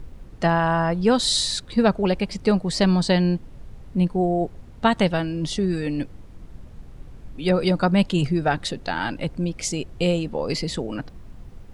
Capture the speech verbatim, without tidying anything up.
että jos hyvä kuulija keksit jonkun semmoisen niin kuin pätevän syyn, jonka mekin hyväksytään, että miksi ei voisi suunnata